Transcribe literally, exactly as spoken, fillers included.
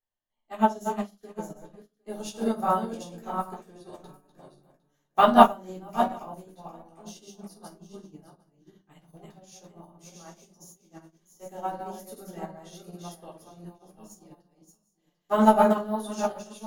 Er hatte sie nicht gehört. Ihre Stimme war nur durch die Kraftgetöse unterdrückt. Wanda war neben Wanda aufgetaucht und schien zu manipulieren. Ein Rotschimmer umschmeichelt das Tier, der gerade nicht zu bemerken schien, was dort von ihr passiert ist. Wanda war genauso